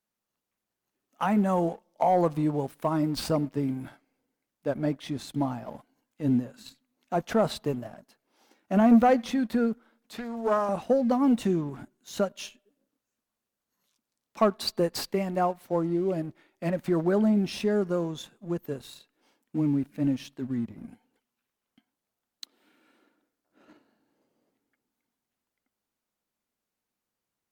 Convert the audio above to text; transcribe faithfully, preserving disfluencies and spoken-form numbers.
I know all of you will find something that makes you smile in this. I trust in that. And I invite you to, to uh, hold on to such parts that stand out for you, and, and if you're willing, share those with us when we finish the reading.